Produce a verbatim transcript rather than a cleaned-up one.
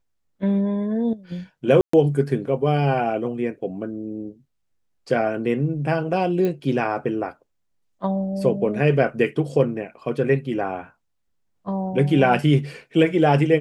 อืมแล้วรวมกันถึงกับว่าโรงเรียนผมมันจะเน้นทางด้านเรื่องกีฬาเป็นหลักอ๋ส่งผลอให้แบบเด็กทุกคนเนี่ยเขาจะเล่นกีฬาอ๋อและกีฬาที่และกีฬาที่เล่น